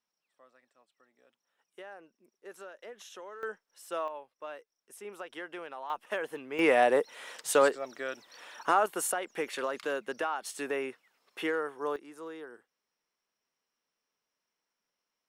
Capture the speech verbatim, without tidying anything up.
As far as I can tell, it's pretty good. Yeah, and it's an inch shorter, so, but it seems like you're doing a lot better than me at it. So it, I'm good. How's the sight picture? Like the, the dots, do they appear really easily, or?